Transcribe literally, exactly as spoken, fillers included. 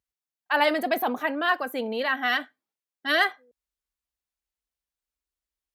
อะไรมันจะไปสำคัญมากกว่าสิ่งนี้ล่ะฮะฮะ